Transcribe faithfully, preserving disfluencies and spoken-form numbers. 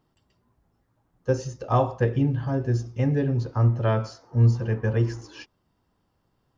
Das ist auch der Inhalt des Änderungsantrags unserer Berichterstatterin.